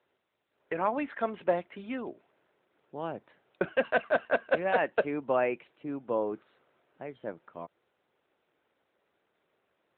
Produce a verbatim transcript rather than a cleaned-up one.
It always comes back to you. What? You got two bikes, two boats. I just have a car.